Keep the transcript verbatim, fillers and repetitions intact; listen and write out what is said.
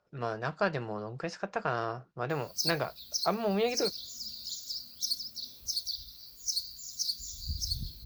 まあ、中でもどんくらい使ったかな。まあでも、なんか、あんまお土産とか